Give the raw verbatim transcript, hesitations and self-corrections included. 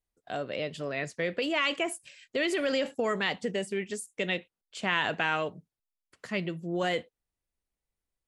of Angela Lansbury. But yeah, I guess there isn't really a format to this. We're just going to chat about kind of what